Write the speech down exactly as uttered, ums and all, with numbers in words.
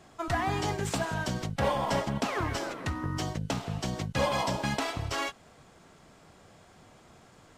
I'm dying in the sun.